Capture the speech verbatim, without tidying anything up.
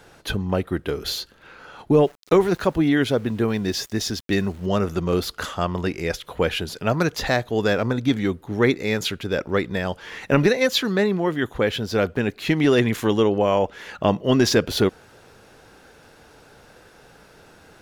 to microdose? Well, over the couple of years I've been doing this, this has been one of the most commonly asked questions, and I'm going to tackle that. I'm going to give you a great answer to that right now, and I'm going to answer many more of your questions that I've been accumulating for a little while um, on this episode.